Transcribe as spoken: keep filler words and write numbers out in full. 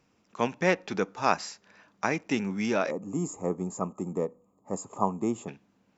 Compared to the past, I think we are at least having something that has a foundation.